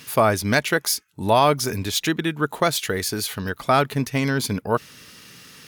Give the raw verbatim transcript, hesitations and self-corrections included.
files, metrics, logs, and distributed request traces from your cloud containers and or